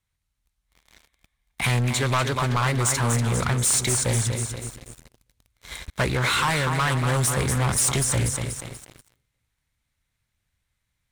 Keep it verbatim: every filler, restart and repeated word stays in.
And your logical mind is telling you, I'm stupid. But your higher mind knows that you're not stupid.